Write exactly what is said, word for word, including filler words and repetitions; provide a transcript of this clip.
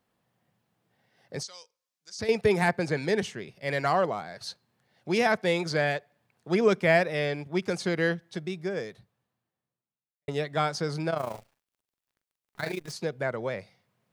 And so the same thing happens in ministry and in our lives. We have things that we look at and we consider to be good. And yet God says, no, I need to snip that away.